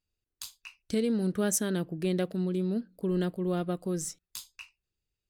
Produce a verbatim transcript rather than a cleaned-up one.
Teri muntu asaana kugenda ku mulimu ku lunaku lw'abakozi.